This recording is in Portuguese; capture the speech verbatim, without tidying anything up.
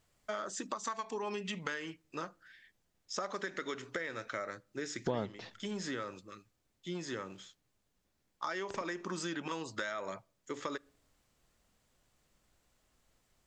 se passava por homem de bem, né? Sabe quanto ele pegou de pena, cara, nesse crime? Quanto? quinze anos, mano. quinze anos. Aí eu falei pros irmãos dela, eu falei,